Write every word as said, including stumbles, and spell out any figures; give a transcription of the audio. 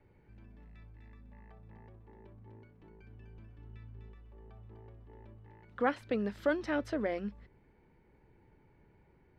Grasping the front outer ring,